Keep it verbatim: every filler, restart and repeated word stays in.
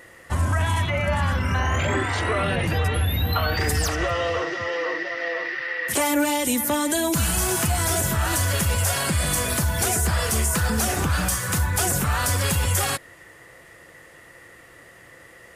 Get ready for the weekend. It's Saturday, Sunday, it's Friday.